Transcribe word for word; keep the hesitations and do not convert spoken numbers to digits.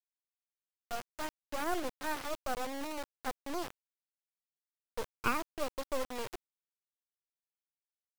ایسا کیا لکھا ہے ترنم الخط میں؟ تو آج کے ایپیسوڈ میں